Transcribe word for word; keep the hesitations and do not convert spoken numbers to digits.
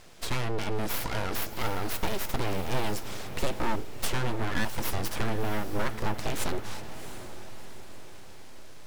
trend in this uh, uh, space today is people turning their offices, turning their work location